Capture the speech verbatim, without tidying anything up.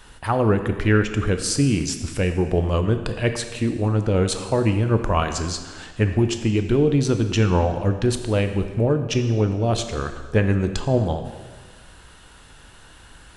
Alaric appears to have seized the favorable moment to execute one of those hardy enterprises in which the abilities of a general are displayed with more genuine luster than in the tumult